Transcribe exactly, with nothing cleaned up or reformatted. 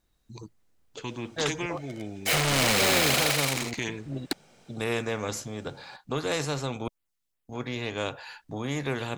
뭐 저도 네, 책을 보고 그렇게. 의사상, 네네, 맞습니다. 노자의 사상 무리해가 무의를